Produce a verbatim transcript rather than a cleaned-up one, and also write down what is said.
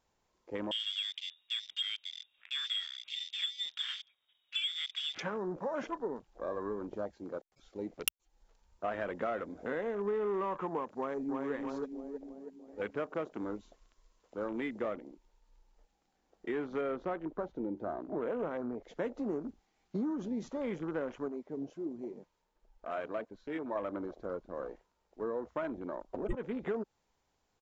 Came on. Town possible. Well, the Rue and Jackson got to sleep, but I had to guard them. Well, we'll lock them up while you rest. They're tough customers. They'll need guarding. Is uh, Sergeant Preston in town? Well, I'm expecting him. He usually stays with us when he comes through here. I'd like to see him while I'm in his territory. We're old friends, you know. Well, if he comes...